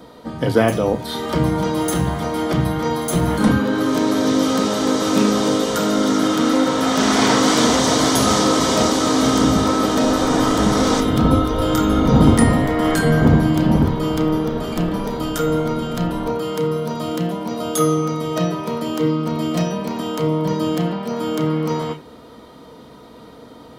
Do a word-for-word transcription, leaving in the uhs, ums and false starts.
as adults.